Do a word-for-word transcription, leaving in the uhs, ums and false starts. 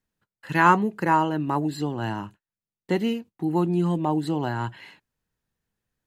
chrámu krále Mauzolea, tedy původního mauzolea.